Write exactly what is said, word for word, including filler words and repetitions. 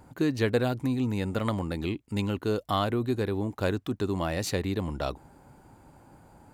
നിങ്ങൾക്ക് ജഠരാഗ്നിയിൽ നിയന്ത്രണമുണ്ടെങ്കിൽ നിങ്ങൾക്ക് ആരോഗ്യകരവും കരുത്തുറ്റതുമായ ശരീരമുണ്ടാകും.